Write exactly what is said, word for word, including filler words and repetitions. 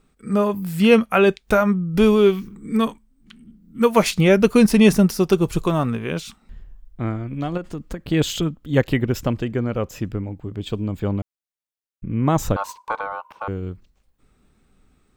No wiem, ale tam były, no, no właśnie, ja do końca nie jestem do tego przekonany, wiesz? No ale to tak jeszcze, jakie gry z tamtej generacji by mogły być odnowione? Masa jest.